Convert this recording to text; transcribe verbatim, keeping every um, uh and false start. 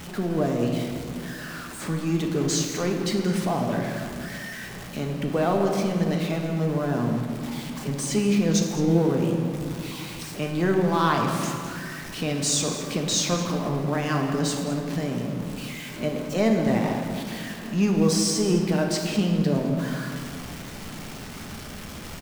a way for you to go straight to the Father and dwell with him in the heavenly realm and see his glory, and your life can, cir- can circle around this one thing. And in that, you will see God's kingdom